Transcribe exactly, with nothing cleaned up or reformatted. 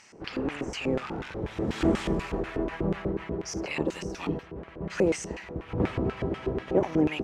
Convince you. Stay out of this one. Please. You only make